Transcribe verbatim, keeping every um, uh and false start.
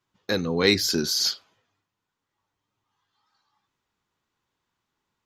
An oasis.